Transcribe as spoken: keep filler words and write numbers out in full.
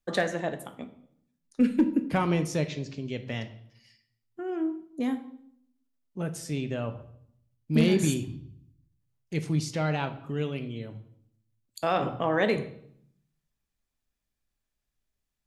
apologize ahead of time. Comment sections can get bent. Mm, yeah. Let's see, though. Maybe yes. if we start out grilling you. Oh, already.